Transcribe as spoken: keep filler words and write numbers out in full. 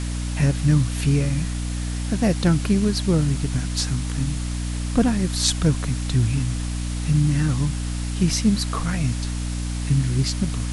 Have no fear. That donkey was worried about something, but I have spoken to him, and now he seems quiet and reasonable.